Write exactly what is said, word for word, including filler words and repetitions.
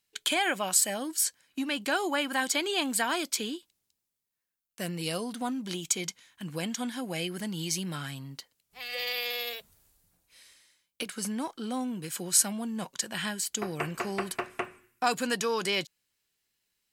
care of ourselves. You may go away without any anxiety." Then the old one bleated and went on her way with an easy mind. It was not long before someone knocked at the house door and called, "Open the door, dear."